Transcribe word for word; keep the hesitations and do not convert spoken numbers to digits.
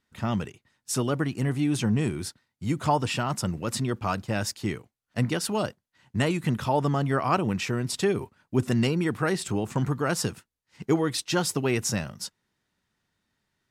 Comedy, celebrity interviews, or news, you call the shots on what's in your podcast queue. And guess what? Now you can call them on your auto insurance too, with the Name Your Price tool from Progressive. It works just the way it sounds.